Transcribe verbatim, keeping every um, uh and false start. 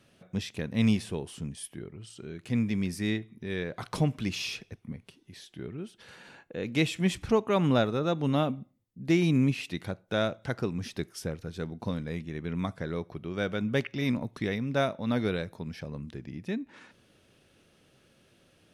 yapmışken en iyisi olsun istiyoruz. Kendimizi e, accomplish etmek istiyoruz. E, geçmiş programlarda da buna değinmiştik. Hatta takılmıştık Sertaç'a bu konuyla ilgili bir makale okudu ve ben bekleyin okuyayım da ona göre konuşalım dediydin.